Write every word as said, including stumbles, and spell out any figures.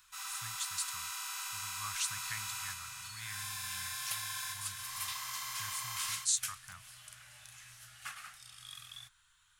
French this time. With a rush they came together, rearing in the air, jaws wide apart. Their forefeet struck out.